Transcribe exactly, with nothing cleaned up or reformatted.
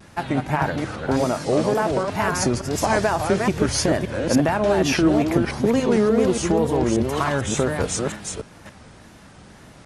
pattern. We want to overlap our passes by about fifty percent, and that'll ensure we completely remove the swirls over the entire surface.